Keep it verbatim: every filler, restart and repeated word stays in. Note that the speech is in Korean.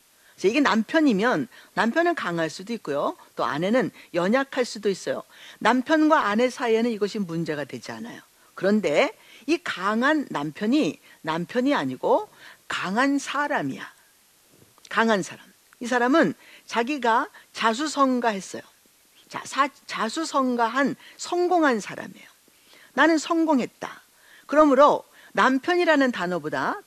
이게 남편이면 남편은 강할 수도 있고요. 또 아내는 연약할 수도 있어요. 남편과 아내 사이에는 이것이 문제가 되지 않아요. 그런데 이 강한 남편이 남편이 아니고 강한 사람이야. 강한 사람. 이 사람은 자기가 자수성가했어요. 자, 사, 자수성가한 성공한 사람이에요. 나는 성공했다. 그러므로 남편이라는 단어보다